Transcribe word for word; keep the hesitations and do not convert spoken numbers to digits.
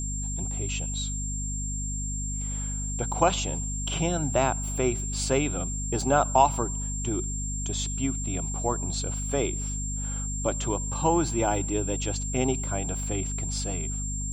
and patience. The question, can that faith save them, is not offered to dispute the importance of faith, but to oppose the idea that just any kind of faith can save.